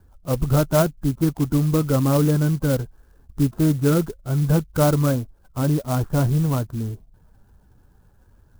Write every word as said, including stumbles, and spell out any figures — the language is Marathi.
अपघातात तिचे कुटुंब गमावल्यानंतर तिचे जग अंधकारमय आणि आशाहीन वाटले.